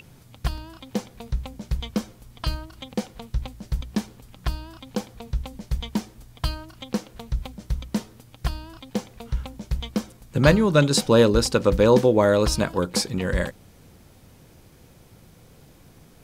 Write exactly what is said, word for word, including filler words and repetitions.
The menu will then display a list of available wireless networks in your area.